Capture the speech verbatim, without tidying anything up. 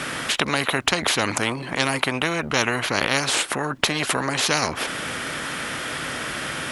to make her take something, and I can do it better if I ask for tea for myself.